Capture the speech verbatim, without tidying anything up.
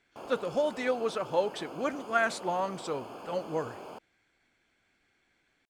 that the whole deal was a hoax. It wouldn't last long, so don't worry.